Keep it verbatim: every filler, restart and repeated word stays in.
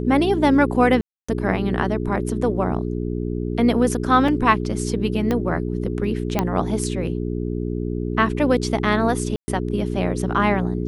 Many of them record events occurring in other parts of the world, and it was a common practice to begin the work with a brief general history, after which the analyst takes up the affairs of Ireland.